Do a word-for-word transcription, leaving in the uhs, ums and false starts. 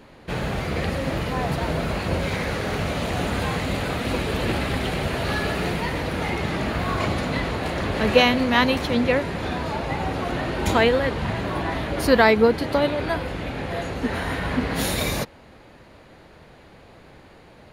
Again, money changer. Toilet. Should I go to toilet now?